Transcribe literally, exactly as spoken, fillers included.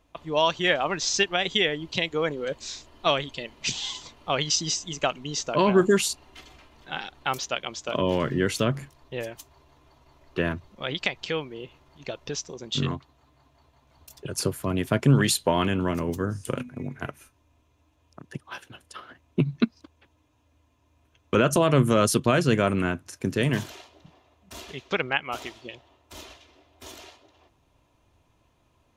You all here. I'm gonna sit right here. You can't go anywhere. Oh, he can't. Oh, he's he's, he's got me stuck. Oh, now. Reverse. Uh, I'm stuck. I'm stuck. Oh, you're stuck? Yeah. Damn. Well, he can't kill me. You got pistols and shit. No. That's so funny. If I can respawn and run over, but I won't have. I don't think I'll have enough time. But that's a lot of uh, supplies I got in that container. You put a map mark if you can.